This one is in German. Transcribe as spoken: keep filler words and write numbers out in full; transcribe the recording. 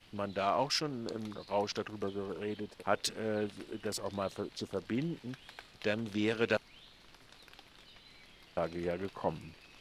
man da auch schon im Rausch darüber geredet hat, äh, das auch mal ver- zu verbinden, dann wäre das Frage ja gekommen.